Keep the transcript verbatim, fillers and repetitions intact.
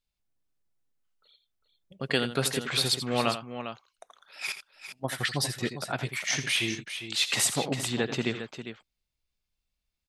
Ok, donc toi, c'était plus à ce moment-là. Moi, franchement, c'était avec YouTube, j'ai quasiment oublié la télé.